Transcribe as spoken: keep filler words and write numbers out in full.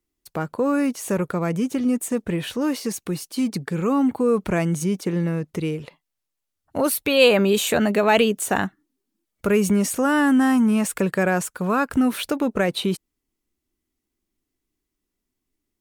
Успокоить соруководительнице пришлось испустить громкую пронзительную трель. «Успеем еще наговориться», — произнесла она, несколько раз квакнув, чтобы прочистить.